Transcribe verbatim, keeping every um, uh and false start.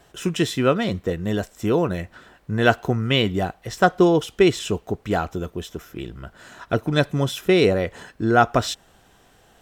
successivamente nell'azione, nella commedia, è stato spesso copiato da questo film. Alcune atmosfere, la passione